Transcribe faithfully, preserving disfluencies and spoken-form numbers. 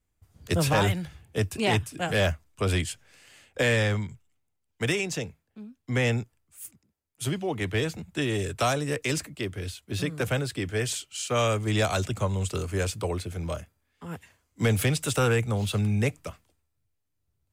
Et På tal. Vejen. Et, ja, et, ja. ja, præcis. Øhm, men det er en ting. Mm. Men, så vi bruger G P S'en. Det er dejligt. Jeg elsker G P S. Hvis ikke mm. der fandtes G P S, så vil jeg aldrig komme nogen steder, for jeg er så dårlig til at finde vej. Nej. Men findes der stadigvæk nogen, som nægter